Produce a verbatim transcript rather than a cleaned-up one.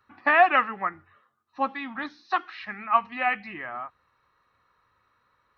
Prepare everyone for the reception of the idea.